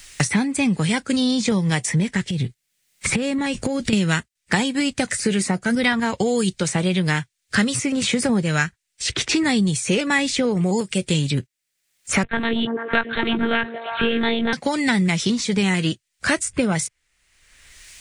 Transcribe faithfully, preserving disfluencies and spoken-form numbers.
さんぜんごひゃくにん以上が詰めかける。精米工程は外部委託する酒蔵が多いとされるが、上杉酒造では敷地内に精米所を設けている。酒米は上具は精米が困難な品種であり、かつては